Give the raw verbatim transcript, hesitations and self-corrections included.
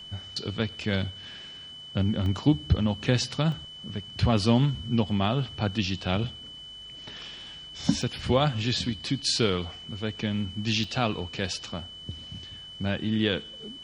avec euh, un, un groupe, un orchestre, avec trois hommes, normal, pas digital. Cette fois, je suis toute seule avec un digital orchestre. Mais il y a